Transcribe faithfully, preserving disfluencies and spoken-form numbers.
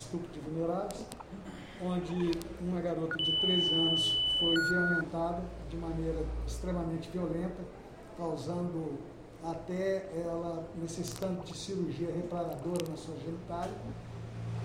estupro de vulneráveis, onde uma garota de treze anos foi violentada de maneira extremamente violenta, causando até ela necessitando de cirurgia reparadora na sua genitália.